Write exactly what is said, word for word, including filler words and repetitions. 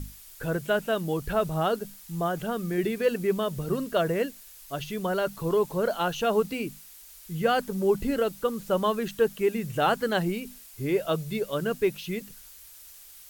खर्चाचा मोठा भाग माझा मेडीवेल विमा भरून काढेल अशी मला खरोखर आशा होती. यात मोठी रक्कम समाविष्ट केली जात नाही हे अगदी अनपेक्षित